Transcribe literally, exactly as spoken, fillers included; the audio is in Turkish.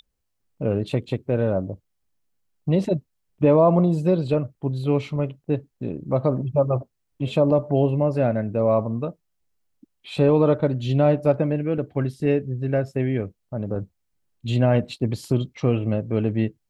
Öyle çekecekler herhalde. Neyse, devamını izleriz canım. Bu dizi hoşuma gitti. Ee, bakalım inşallah inşallah bozmaz yani hani devamında. Şey olarak hani cinayet zaten beni böyle polisiye diziler seviyor. Hani ben cinayet işte bir sır çözme böyle bir